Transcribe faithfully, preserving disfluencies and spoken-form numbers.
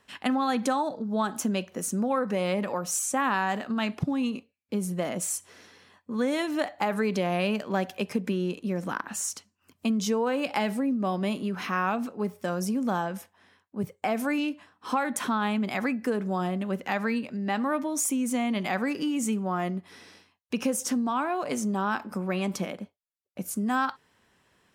And while I don't want to make this morbid or sad, my point is this: live every day like it could be your last. Enjoy every moment you have with those you love, with every hard time and every good one, with every memorable season and every easy one, because tomorrow is not granted. It's not.